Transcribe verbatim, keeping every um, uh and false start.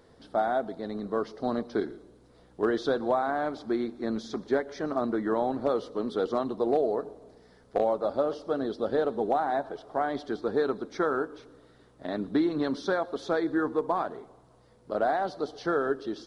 five, beginning in verse twenty-two, where he said, "Wives, be in subjection unto your own husbands as unto the Lord. For the husband is the head of the wife, as Christ is the head of the church, and being himself the Savior of the body. But as the church is